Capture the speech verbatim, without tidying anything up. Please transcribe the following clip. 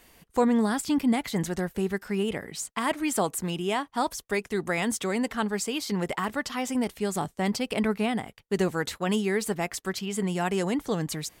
forming lasting connections with our favorite creators. Ad Results Media helps breakthrough brands join the conversation with advertising that feels authentic and organic. With over twenty years of expertise in the audio influencers,